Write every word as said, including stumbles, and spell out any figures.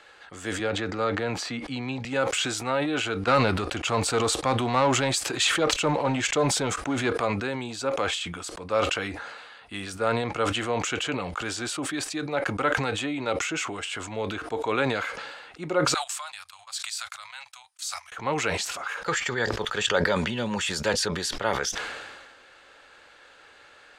W wywiadzie dla agencji E-Media przyznaje, że dane dotyczące rozpadu małżeństw świadczą o niszczącym wpływie pandemii i zapaści gospodarczej. Jej zdaniem prawdziwą przyczyną kryzysów jest jednak brak nadziei na przyszłość w młodych pokoleniach i brak zaufania do łaski sakramentu w samych małżeństwach. Kościół, jak podkreśla Gambino, musi zdać sobie sprawę z